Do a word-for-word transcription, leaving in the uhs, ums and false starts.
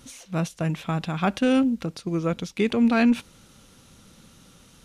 was dein Vater hatte. Dazu gesagt, es geht um deinen Vater.